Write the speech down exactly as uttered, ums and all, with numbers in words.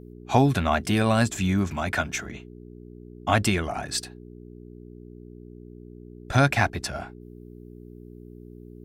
Hold an idealized view of my country. Idealized. Per capita.